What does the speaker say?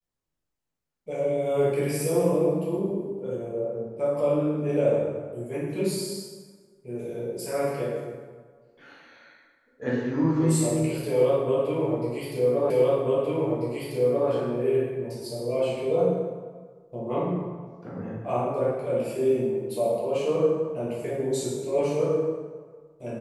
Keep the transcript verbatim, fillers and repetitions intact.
آه كريستيانو رونالدو آه انتقل إلى يوفنتوس آه سنة كام؟ بص، اليوفي. هديك اختيارات برضو هديك اختيارات برضو هديك اختيارات عشان ايه ما تتسرعش كده. تمام. تمام. عندك ألفين وتسعتاشر، ألفين وستاشر،